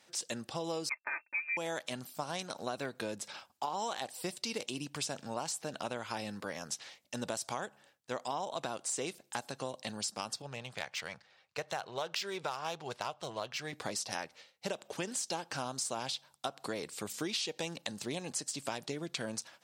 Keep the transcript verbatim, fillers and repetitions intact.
and polos, wear, and fine leather goods, all at fifty to eighty percent less than other high-end brands. And the best part? They're all about safe, ethical, and responsible manufacturing. Get that luxury vibe without the luxury price tag. Hit up quince.com slash upgrade for free shipping and three sixty-five day returns